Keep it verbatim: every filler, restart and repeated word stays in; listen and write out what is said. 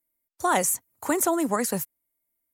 Plus, Quince only works with